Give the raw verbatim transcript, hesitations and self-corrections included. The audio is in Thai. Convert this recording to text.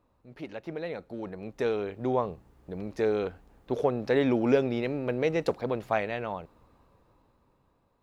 มึงผิดแล้วที่มาเล่นกับกูเดี๋ยวมึงเจอด้วงเดี๋ยวมึงเจอทุกคนจะได้รู้เรื่องนี้เนี่ยมันไม่ได้จบแค่บนไฟแน่นอน